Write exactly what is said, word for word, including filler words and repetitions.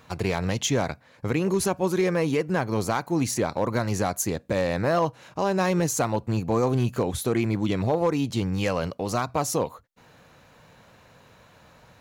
Adrián Mečiar. V ringu sa pozrieme jednak do zákulisia organizácie pé em el, ale najmä samotných bojovníkov, s ktorými budem hovoriť nielen o zápasoch.